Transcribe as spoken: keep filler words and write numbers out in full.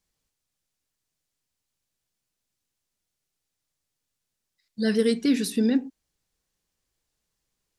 La vérité, je suis même